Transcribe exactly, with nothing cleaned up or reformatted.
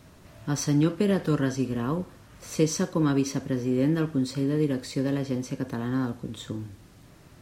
El senyor Pere Torres i Grau cessa com a vicepresident del Consell de Direcció de l'Agència Catalana del Consum.